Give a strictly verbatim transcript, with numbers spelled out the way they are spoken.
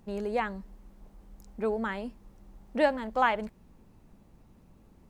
นี้หรือยังรู้ไหมเรื่องนั้นกลายเป็น